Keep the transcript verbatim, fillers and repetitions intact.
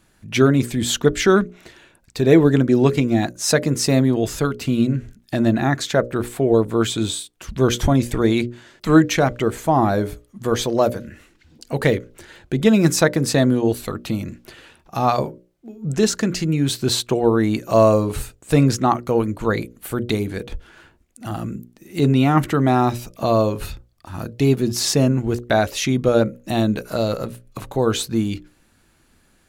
journey through Scripture. Today we're going to be looking at Second Samuel thirteen and then Acts chapter four, verses verse twenty-three through chapter five, verse eleven. Okay, beginning in Second Samuel thirteen. Uh, this continues the story of things not going great for David. Um, in the aftermath of uh, David's sin with Bathsheba and, uh, of, of course, the